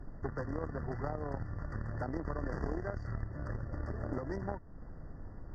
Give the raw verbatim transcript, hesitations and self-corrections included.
superior del juzgado también fueron destruidas. Lo mismo